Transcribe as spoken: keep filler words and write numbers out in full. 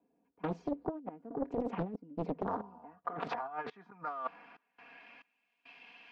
다 씻고 나서 꼭 좀 잘라주는 게 좋겠습니다. 그렇게 잘 씻은 다음